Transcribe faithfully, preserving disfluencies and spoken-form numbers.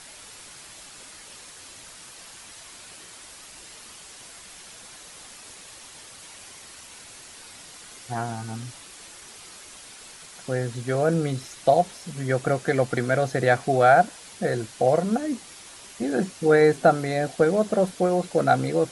Ah, pues yo en mis tops, yo creo que lo primero sería jugar el Fortnite y después también juego otros juegos con amigos